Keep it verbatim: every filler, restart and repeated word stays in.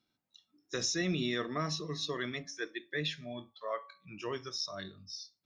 The same year, Mass also remixed the Depeche Mode track "Enjoy the Silence".